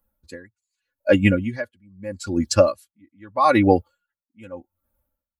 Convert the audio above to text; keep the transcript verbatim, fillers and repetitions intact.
Uh, you know, you have to be mentally tough. Your body will, you know,